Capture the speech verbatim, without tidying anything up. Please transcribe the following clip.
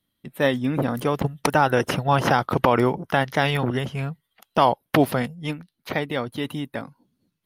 在影响交通不大的情况下可保留，但占用人行道部分应拆掉阶梯等。